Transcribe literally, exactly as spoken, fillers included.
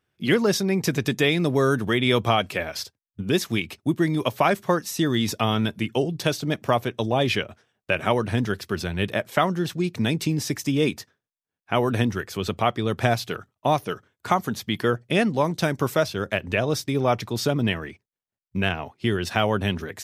You're listening to the Today in the Word radio podcast. This week, we bring you a five-part series on the Old Testament prophet Elijah that Howard Hendricks presented at Founders Week nineteen sixty-eight. Howard Hendricks was a popular pastor, author, conference speaker, and longtime professor at Dallas Theological Seminary. Now, here is Howard Hendricks.